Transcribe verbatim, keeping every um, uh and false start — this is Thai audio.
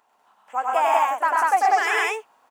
เพราะแกจะตัดไปใช่ไหม